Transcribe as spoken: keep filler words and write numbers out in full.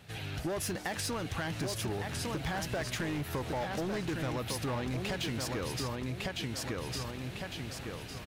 While it's an excellent practice tool, the pass-back training football only develops throwing and catching skills.